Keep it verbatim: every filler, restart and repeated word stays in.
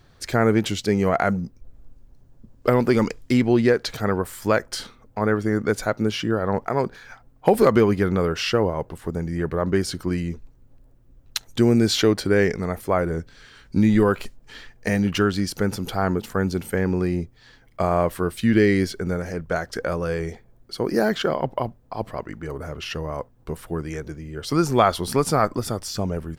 it's kind of interesting. You know, I'm, I don't think I'm able yet to kind of reflect on everything that's happened this year. I don't, I don't, hopefully I'll be able to get another show out before the end of the year, but I'm basically doing this show today, and then I fly to New York and New Jersey, spend some time with friends and family uh, for a few days, and then I head back to L A. So yeah, actually, I'll, I'll I'll probably be able to have a show out before the end of the year. So this is the last one. So let's not let's not sum every